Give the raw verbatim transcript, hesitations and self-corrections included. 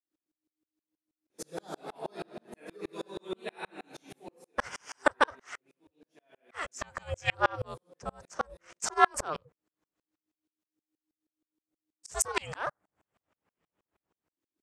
지하로 천왕성 수성인가?